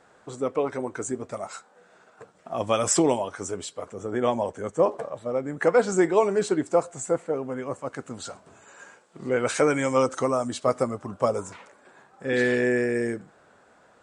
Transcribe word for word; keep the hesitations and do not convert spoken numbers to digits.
שזה הפרק המרכזי בתנ"ך. אבל אסור לומר כזה משפט, אז אני לא אמרתי אותו, אבל אני מקווה שזה יגרום למישהו לפתוח את הספר ולראות מה כתוב שם. ולכן אני אומר את כל המשפט המפולפל הזה.